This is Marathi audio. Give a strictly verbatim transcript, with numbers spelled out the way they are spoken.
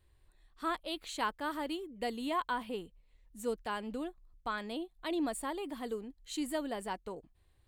हा एक शाकाहारी दलिया आहे जो तांदूळ, पाने आणि मसाले घालून शिजवला जातो.